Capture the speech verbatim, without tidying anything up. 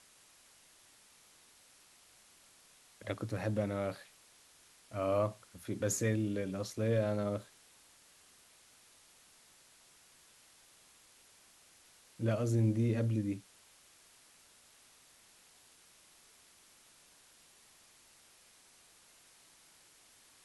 انا كنت بحب انا واخي. اه في بس ال- الاصليه انا واخي. لا قصدي إن دي قبل دي.